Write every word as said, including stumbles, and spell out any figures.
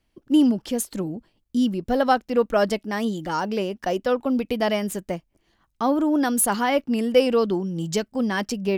ನಿಮ್ ಮುಖ್ಯಸ್ಥರು ಈ ವಿಫಲವಾಗ್ತಿರೋ ಪ್ರಾಜೆಕ್ಟ್‌ನ ಈಗಾಗ್ಲೇ ಕೈತೊಳ್ಕೊಂಡ್ಬಿಟಿದಾರೆ ಅನ್ಸತ್ತೆ. ಅವ್ರು ನಮ್ ಸಹಾಯಕ್ ನಿಲ್ದೇ ಇರೋದು ನಿಜಕ್ಕೂ ನಾಚಿಕ್ಗೇಡು.